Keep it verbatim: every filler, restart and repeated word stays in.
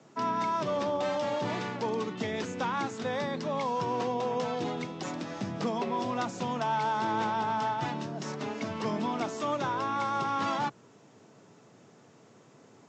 Porque estás lejos, como las olas, como las olas.